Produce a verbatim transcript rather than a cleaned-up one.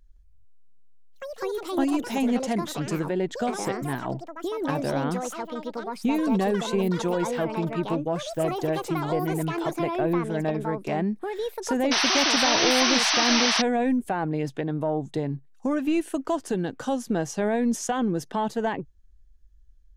Are you paying attention to the village gossip now? Ada asked. You know she enjoys helping people wash their dirty linen in public over and over again, so they forget about all the scandals her own family has been involved in. Or have you forgotten that Cosmas, her own son, was part of that